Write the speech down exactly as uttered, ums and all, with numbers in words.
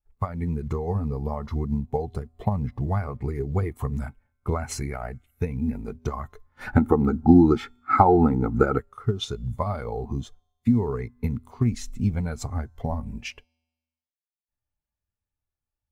Finding the door and the large wooden bolt, I plunged wildly away from that glassy-eyed thing in the dark, and from the ghoulish howling of that accursed viol whose fury increased even as I plunged.